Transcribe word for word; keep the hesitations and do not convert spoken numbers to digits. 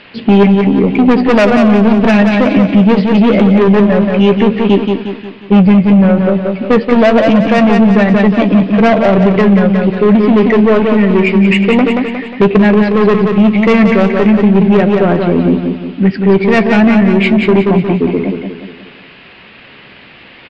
experience. Okay, तो इसके अलावा न्यूरल ब्रांच है इंटीरियर सीरियल एल्वियोलर नर्व के टू के रीजन से नर्व है। तो इसके अलावा इंफ्रा न्यूरल ब्रांचेस है इंफ्रा ऑर्बिटल नर्व की। थोड़ी सी लेटर वॉल की नरेशन मुश्किल है, लेकिन आप इसको अगर रिपीट करें ड्रॉ करें तो ये भी आपको आ जाएगी। मस्कुलेचर आसान है, नरेशन थोड़ी कॉम्प्लिकेटेड है।